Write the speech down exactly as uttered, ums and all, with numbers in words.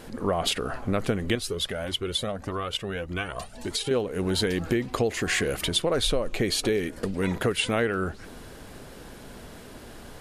roster. Nothing against those guys, but it's not like the roster we have now. But still, it was a big culture shift. It's what I saw at K-State when Coach Snyder